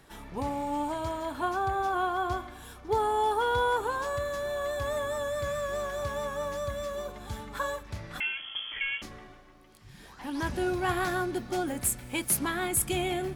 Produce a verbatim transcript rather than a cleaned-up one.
Whoa, whoa, I'm not around the bullets, hits my skin.